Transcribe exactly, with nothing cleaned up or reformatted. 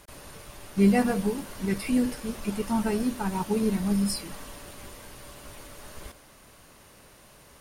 Les lavabos, la tuyauterie étaient envahis par la rouille et la moisissure.